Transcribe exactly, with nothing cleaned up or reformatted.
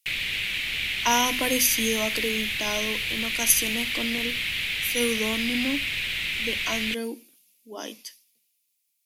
Ha aparecido acreditado en ocasiones con el seudónimo de Andrew White.